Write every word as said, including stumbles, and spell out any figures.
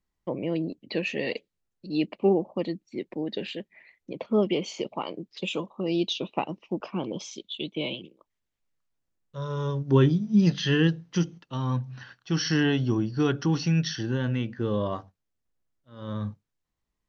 有没有一就是一部或者几部就是你特别喜欢，就是会一直反复看的喜剧电影呢？嗯，我一直就嗯，就是有一个周星驰的那个，嗯。